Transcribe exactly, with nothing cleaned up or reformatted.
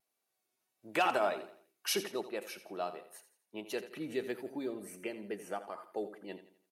Gadaj! Krzyknął pierwszy kulawiec, niecierpliwie wychuchując z gęby zapach połkniętych